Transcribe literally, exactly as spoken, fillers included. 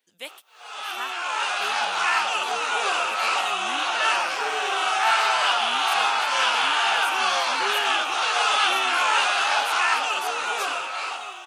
væk fra